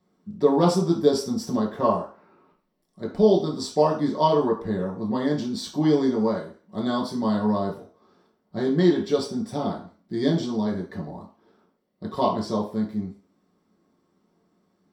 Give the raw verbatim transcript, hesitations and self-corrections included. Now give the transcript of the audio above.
the rest of the distance to my car. I pulled into Sparky's Auto Repair with my engine squealing away, announcing my arrival. I had made it just in time. The engine light had come on. I caught myself thinking,